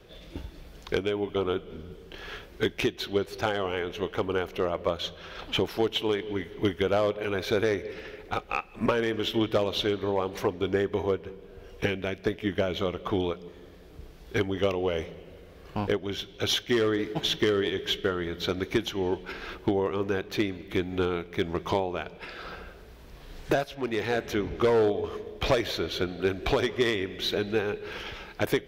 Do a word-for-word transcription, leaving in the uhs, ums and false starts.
And they were going to, the kids with tire irons were coming after our bus. So fortunately, we, we got out, and I said, hey, uh, uh, my name is Lou D'Alessandro, I'm from the neighborhood, and I think you guys ought to cool it. And we got away. Huh. It was a scary, scary experience, and the kids who were, who were on that team can, uh, can recall that. That's when you had to go places and, and play games, and uh, I think